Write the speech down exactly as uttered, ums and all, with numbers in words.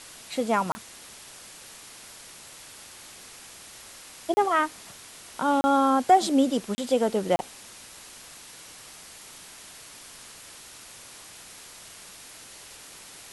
是这样吗？真的吗？呃，但是谜底不是这个，对不对？